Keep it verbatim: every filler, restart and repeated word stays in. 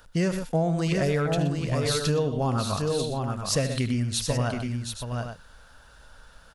If only Ayrton was still one of us, said Gideon Spilett.